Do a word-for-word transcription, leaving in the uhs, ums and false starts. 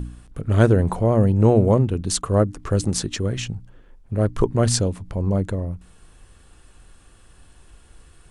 But neither inquiry nor wonder described the present situation, and I put myself upon my guard.